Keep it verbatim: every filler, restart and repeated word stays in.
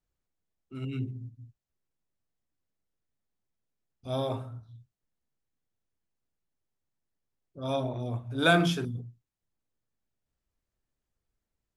امم. اه اه اه اللانش ده.